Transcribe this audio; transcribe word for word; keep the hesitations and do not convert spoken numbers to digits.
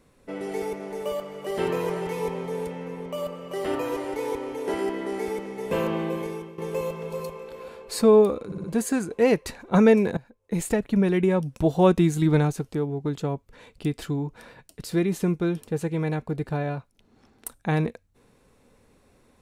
So this is it. I mean इस type की melody आप बहुत ईजिली बना सकते हो वोकल चॉप के थ्रू। इट्स वेरी सिंपल, जैसा कि मैंने आपको दिखाया। एंड